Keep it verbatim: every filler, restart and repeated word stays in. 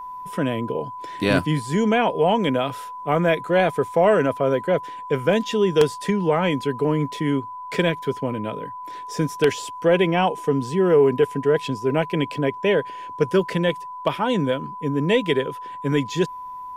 different angle. Yeah. And if you zoom out long enough on that graph or far enough on that graph, eventually those two lines are going to connect with one another. Since they're spreading out from zero in different directions, they're not going to connect there, but they'll connect behind them in the negative, and they just